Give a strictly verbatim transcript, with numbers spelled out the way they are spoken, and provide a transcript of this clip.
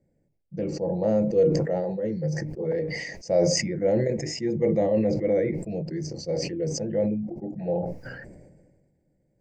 del formato del programa y más que todo de, o sea, si realmente sí es verdad o no es verdad y como tú dices, o sea, si lo están llevando un poco como